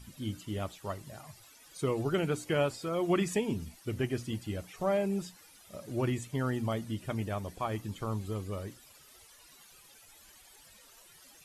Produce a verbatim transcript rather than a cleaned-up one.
E T Fs right now. So we're going to discuss uh, what he's seen, the biggest E T F trends, uh, what he's hearing might be coming down the pike in terms of uh,